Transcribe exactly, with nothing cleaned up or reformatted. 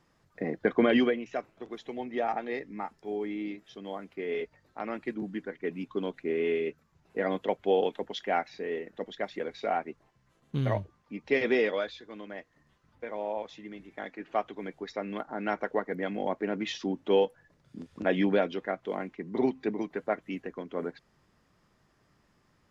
eh, per come la Juve ha iniziato questo mondiale, ma poi sono anche, hanno anche dubbi perché dicono che erano troppo, troppo scarse, troppo scarsi gli avversari. Mm. Però il che è vero, eh, secondo me, però si dimentica anche il fatto come questa annata qua che abbiamo appena vissuto, la Juve ha giocato anche brutte brutte partite contro avversari.